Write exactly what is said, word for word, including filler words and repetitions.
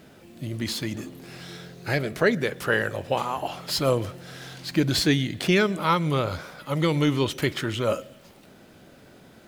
You can be seated. I haven't prayed that prayer in a while, so it's good to see you. Kim, I'm uh, I'm going to move those pictures up.